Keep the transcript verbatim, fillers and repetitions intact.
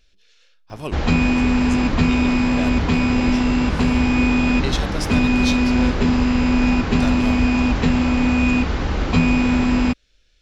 Hát valóban. És hát aztán egy kicsit utána